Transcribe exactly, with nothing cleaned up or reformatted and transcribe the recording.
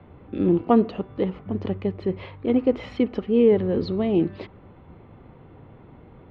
من قنت تحطيه في قنت راه كت يعني كتحسي بتغيير زوين.